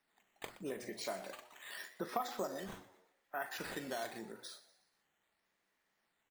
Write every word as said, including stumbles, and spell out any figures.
Let's get started. The first one is accepting the attributes.